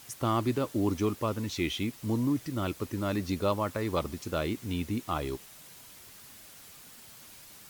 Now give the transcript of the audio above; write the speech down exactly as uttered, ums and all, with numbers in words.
സ്ഥാപിത ഊർജ്ജോൽപ്പാദന ശേഷി മുന്നൂറ്റി നാൽപ്പത്തിനാല് ജിഗാവാട്ടായി വർദ്ധിച്ചതായി നീതി ആയോഗ്.